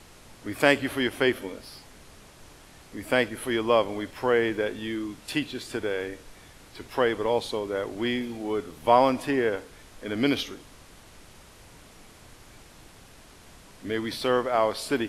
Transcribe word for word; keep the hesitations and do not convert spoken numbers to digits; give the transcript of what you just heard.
We thank you for your faithfulness. We thank you for your love, and we pray that you teach us today to pray, but also that we would volunteer in the ministry. May we serve our city